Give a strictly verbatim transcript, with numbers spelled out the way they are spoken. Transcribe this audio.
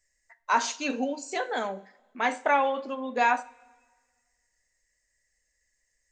Acho que Rússia não, mas para outro lugar